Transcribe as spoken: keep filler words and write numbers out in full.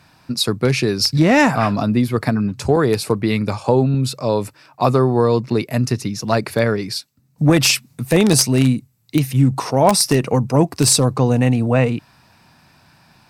or bushes. Yeah. Um, and these were kind of notorious for being the homes of otherworldly entities like fairies. Which famously, if you crossed it or broke the circle in any way,